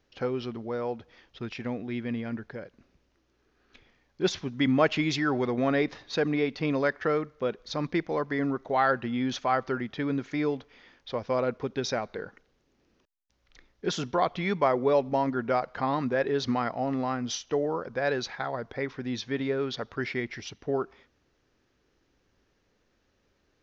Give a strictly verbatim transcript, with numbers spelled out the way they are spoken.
toes of the weld so that you don't leave any undercut. This would be much easier with a one eighth seventy eighteen electrode, but some people are being required to use five thirty-two in the field, so I thought I'd put this out there. This is brought to you by weld monger dot com. That is my online store. That is how I pay for these videos. I appreciate your support.